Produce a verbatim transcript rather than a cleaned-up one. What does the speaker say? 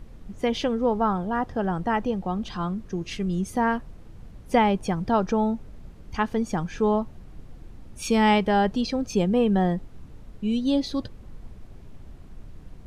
在圣若望拉特朗大殿广场主持弥撒。在讲道中，他分享说：亲爱的弟兄姐妹们，与耶稣